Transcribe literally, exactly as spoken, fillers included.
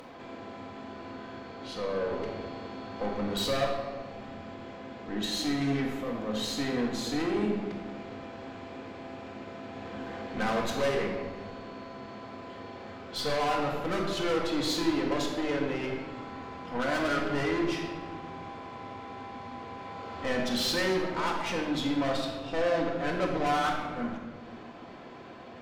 So open this up, receive from the C N C. Now it's waiting. So on the Fanuc zero T C, you must be in the parameter page. And to save options, you must hold Ender block and